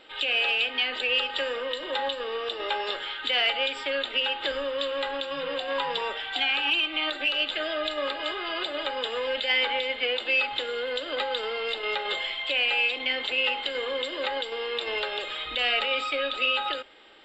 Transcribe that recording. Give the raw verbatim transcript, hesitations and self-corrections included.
चैन भी तू, दर्श भी तू, नैन भी तू, दर्द भी तू, चैन भी तू, दर्श भी तू।